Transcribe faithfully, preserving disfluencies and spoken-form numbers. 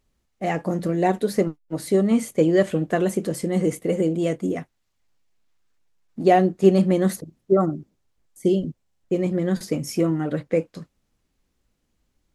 eh, a controlar tus emociones, te ayuda a afrontar las situaciones de estrés del día a día. Ya tienes menos tensión, sí, tienes menos tensión al respecto.